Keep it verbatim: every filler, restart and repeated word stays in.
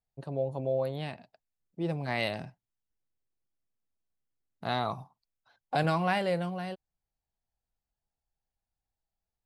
ขโมงขโมยเงี้ยพี่ทำไงอ่ะอ้าวเออน้องไล่เลยน้องไล่